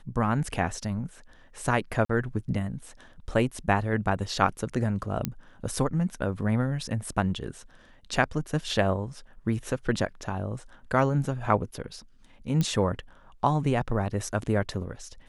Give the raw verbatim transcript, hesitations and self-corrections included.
bronze castings, sight covered with dents, plates battered by the shots of the gun club, assortments of ramers and sponges, chaplets of shells, wreaths of projectiles, garlands of howitzers. In short, all the apparatus of the artillerist,